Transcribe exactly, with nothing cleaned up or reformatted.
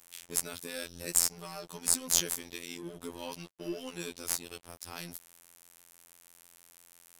ist nach der letzten Wahl Kommissionschefin der E U geworden, ohne dass ihre Parteien